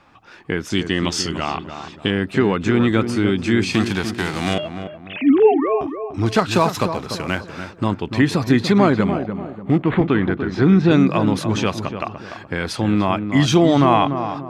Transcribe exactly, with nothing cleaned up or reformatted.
えー、続いていますが、えー、今日はじゅうにがつじゅうしちにちですけれども、むちゃくちゃ暑かったですよね。なんと T シャツいちまいでも本当外に出て全然あの過ごしやすかった、えー、そんな異常な